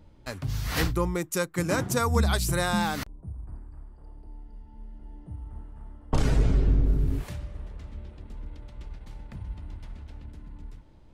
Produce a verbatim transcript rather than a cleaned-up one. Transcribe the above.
عندهم من تاكلات والعشران.